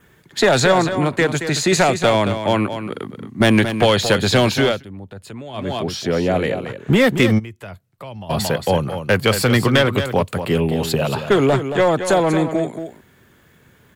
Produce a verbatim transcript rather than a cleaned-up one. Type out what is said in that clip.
Siellä se on, no tietysti sisältö on, on, on mennyt pois sieltä, se on syöty, mutta se muovipussi on jäljellä. Mieti, mitä kamaa se on, että jos se niinku neljäkymmentä vuotta killuu siellä. Kyllä, joo, että siellä on niinku